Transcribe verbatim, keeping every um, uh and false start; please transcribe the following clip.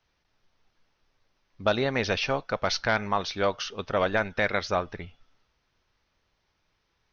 Valia més això que pescar en mals llocs o treballar en terres d'altri.